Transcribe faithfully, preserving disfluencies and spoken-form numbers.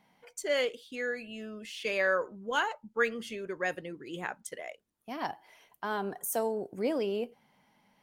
To hear you share what brings you to Revenue Rehab today. Yeah. Um, so really,